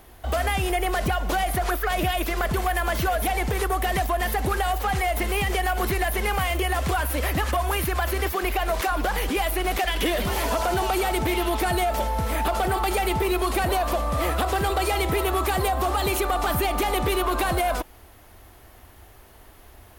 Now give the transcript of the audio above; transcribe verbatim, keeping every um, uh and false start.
Banaina ni matia brace we fly high fi matunga na mashozi yani pili bukalevo na sekula ofanete ni ende la mutila sinema ende la pasi nepo mwizi basi nifunika no kamba yes ni kana hapa nomba yani pili bukalevo hapa nomba yani pili bukalevo hapa nomba yani pili bukalevo balishi bapa zed yani pili bukalevo